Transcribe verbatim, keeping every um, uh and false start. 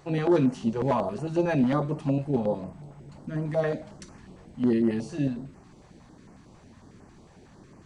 中年问题的话，说真的，你要不通过，那应该也也是